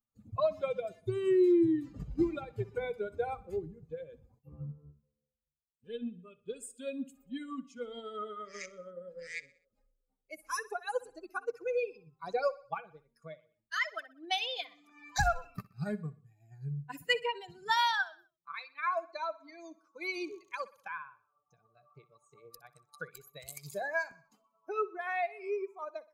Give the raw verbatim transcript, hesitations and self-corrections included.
Under the sea, you like it better down. Oh, you dead. In the distant future. It's time for Elsa to become the queen. I don't want to be the queen. I want a man. Oh. I'm a man. I think I'm in love. I now dub you Queen Elsa. Don't let people see that I can freeze things. Uh, hooray for the